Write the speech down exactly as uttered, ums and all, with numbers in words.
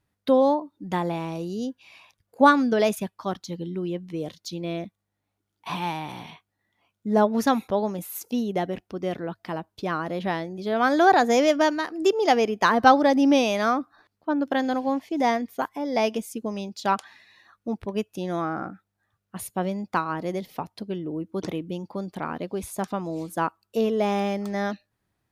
to da lei, quando lei si accorge che lui è vergine, eh, la usa un po' come sfida per poterlo accalappiare, cioè dice: "Ma allora sei ve ma ma dimmi la verità, hai paura di me, no?" Quando prendono confidenza è lei che si comincia un pochettino a a spaventare del fatto che lui potrebbe incontrare questa famosa Hélène.